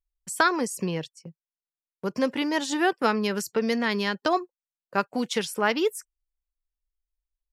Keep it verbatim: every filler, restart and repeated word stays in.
самой смерти. Вот, например, живет во мне воспоминание о том, как кучер Славицкий